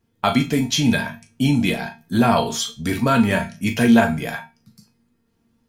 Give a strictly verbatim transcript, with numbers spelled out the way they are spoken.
Habita en China, India, Laos, Birmania y Tailandia.